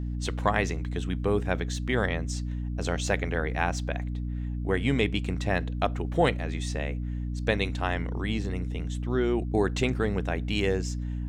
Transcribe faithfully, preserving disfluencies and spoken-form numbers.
surprising because we both have experience as our secondary aspect, where you may be content, up to a point, as you say, spending time reasoning things through or tinkering with ideas,